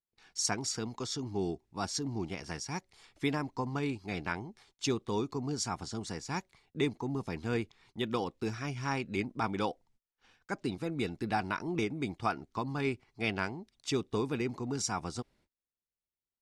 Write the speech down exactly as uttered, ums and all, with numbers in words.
Sáng sớm có sương mù và sương mù nhẹ rải rác, phía Nam có mây, ngày nắng, chiều tối có mưa rào và dông rải rác, đêm có mưa vài nơi, nhiệt độ từ hai mươi hai đến ba mươi độ. Các tỉnh ven biển từ Đà Nẵng đến Bình Thuận có mây, ngày nắng, chiều tối và đêm có mưa rào và dông.